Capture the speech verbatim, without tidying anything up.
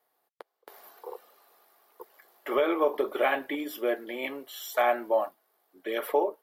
Twelve of the grantees were named Sanborn; therefore,